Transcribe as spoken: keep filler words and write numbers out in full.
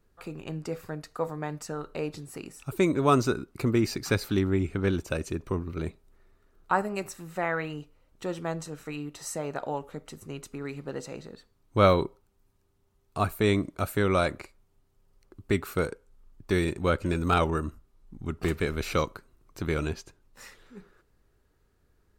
in different governmental agencies. I think the ones that can be successfully rehabilitated, probably. I think it's very judgmental for you to say that all cryptids need to be rehabilitated. Well, I think I feel like Bigfoot doing working in the mailroom would be a bit of a shock, to be honest.